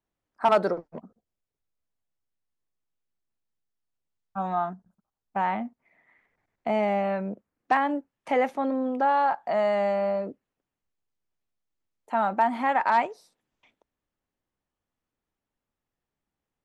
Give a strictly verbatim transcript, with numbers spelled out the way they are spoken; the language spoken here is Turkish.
Hava durumu. Tamam. Ver. Ee, ben telefonumda ee, tamam ben her ay